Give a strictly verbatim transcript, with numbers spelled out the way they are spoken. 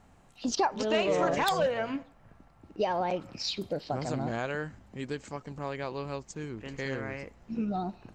He's got really Thanks for telling him. Yeah, like super fucking. Doesn't matter. He they fucking probably got low health too. Who cares? Right? No.